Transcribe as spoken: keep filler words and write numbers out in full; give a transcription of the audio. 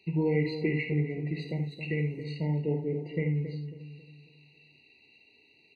Away stationing in distant change the sound of your trains.